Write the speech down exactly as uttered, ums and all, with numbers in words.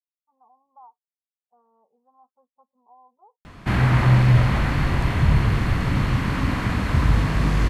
Hani onu da e, izleme fırsatım oldu.